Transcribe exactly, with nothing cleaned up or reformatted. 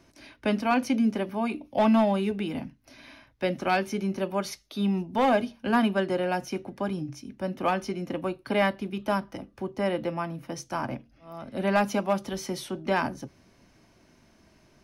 Pentru alții dintre voi, o nouă iubire. Pentru alții dintre voi, schimbări la nivel de relație cu părinții. Pentru alții dintre voi, creativitate, putere de manifestare. Relația voastră se sudează.